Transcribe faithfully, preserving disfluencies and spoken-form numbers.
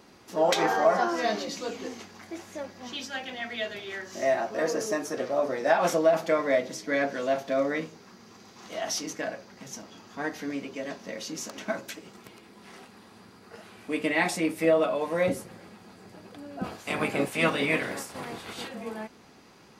roll before? Yeah, she slipped it. She's like in every other year. Yeah, there's a sensitive ovary. That was a left ovary. I just grabbed her left ovary. Yeah, she's got it. It's hard for me to get up there. She's so dark. We can actually feel the ovaries, and we can feel the uterus.